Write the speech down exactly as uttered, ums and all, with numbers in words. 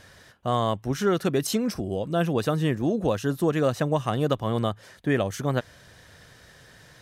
呃，不是特别清楚，但是我相信如果是做这个相关行业的朋友呢，对老师刚才